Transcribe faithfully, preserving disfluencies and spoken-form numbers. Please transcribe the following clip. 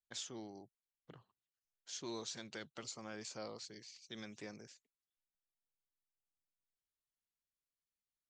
Es su, pro- su docente personalizado, si, si me entiendes.